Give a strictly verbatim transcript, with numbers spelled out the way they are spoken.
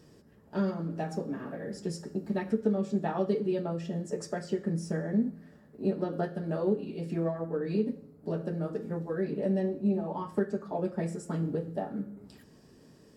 Um, that's what matters. Just connect with the emotion, validate the emotions, express your concern. You know, let, let them know if you are worried. Let them know that you're worried, and then you know offer to call the crisis line with them.